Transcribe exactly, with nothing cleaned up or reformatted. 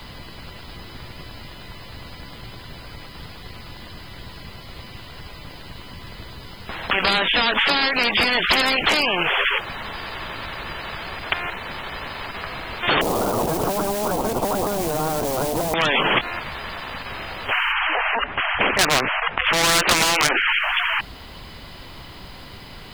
Give us shot fired, Agent ten eighteen. Four at the moment.